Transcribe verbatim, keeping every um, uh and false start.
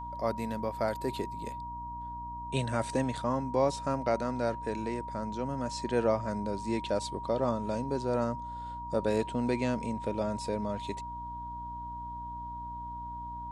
آدینه با فرتکه دیگه. این هفته میخوام باز هم قدم در پله پنجم مسیر راه اندازی کسب و کار آنلاین بذارم و بهتون بگم اینفلوئنسر مارکتینگ